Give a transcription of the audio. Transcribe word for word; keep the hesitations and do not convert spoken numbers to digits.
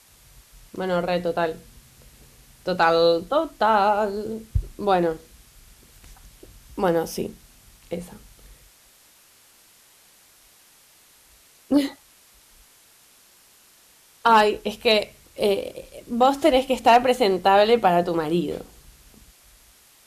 Bueno, re, total. Total, total. Bueno, bueno, sí, esa. Ay, es que eh, vos tenés que estar presentable para tu marido.